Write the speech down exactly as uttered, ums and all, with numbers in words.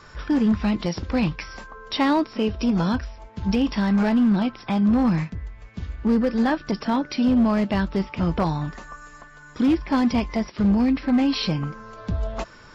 including front disc brakes, child safety locks, daytime running lights and more. We would love to talk to you more about this Cobalt. Please contact us for more information.